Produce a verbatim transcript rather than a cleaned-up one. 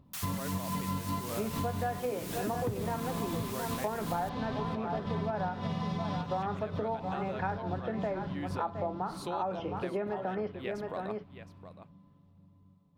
એ સ્પર્ધા છે એમાં કોઈ ઇનામ નથી, પણ ભારતના ચૂંટણી પંચ દ્વારા પ્રમાણપત્રો અને ખાસ મર્ચન્ડાઇઝ આપવામાં આવશે કે જે અમે ત્રણેય